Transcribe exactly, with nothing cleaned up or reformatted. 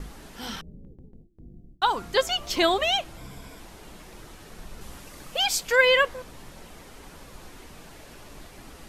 Oh, does he kill me? He straight up...